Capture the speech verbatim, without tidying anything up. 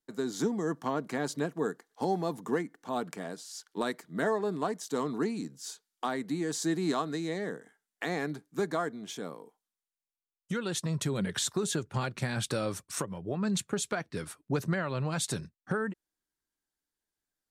The Zoomer Podcast Network, home of great podcasts like Marilyn Lightstone Reads, Idea City on the Air, and The Garden Show. You're listening to an exclusive podcast of From a Woman's Perspective with Marilyn Weston, heard